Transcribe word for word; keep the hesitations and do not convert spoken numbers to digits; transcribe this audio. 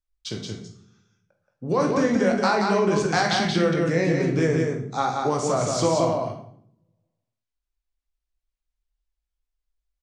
One, One thing that, that I noticed, noticed actually during the game, game and then, then I, once, once I saw, saw